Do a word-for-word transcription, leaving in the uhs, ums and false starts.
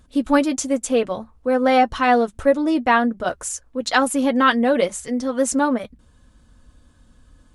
He pointed to the table, where lay a pile of prettily bound books, which Elsie had not noticed until this moment.